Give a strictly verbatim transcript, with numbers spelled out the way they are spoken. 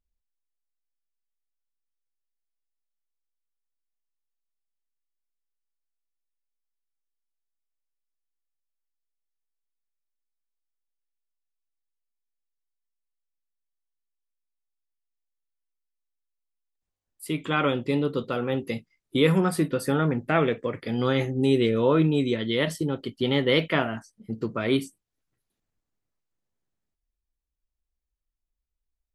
Sí, claro, entiendo totalmente. Y es una situación lamentable porque no es ni de hoy ni de ayer, sino que tiene décadas en tu país.